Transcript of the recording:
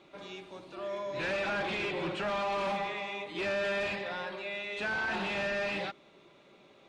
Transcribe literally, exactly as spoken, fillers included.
Devaki putro, ye, chanye,